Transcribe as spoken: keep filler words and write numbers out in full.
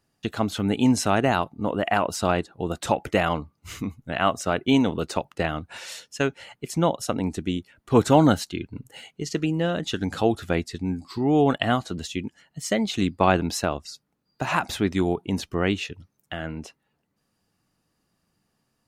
It comes from the inside out, not the outside or the top down, the outside in or the top down. So it's not something to be put on a student. It's to be nurtured and cultivated and drawn out of the student, essentially by themselves, perhaps with your inspiration and